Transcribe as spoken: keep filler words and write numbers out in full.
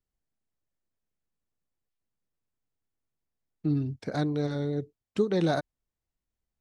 Ừ, thì anh ờ, trước đây là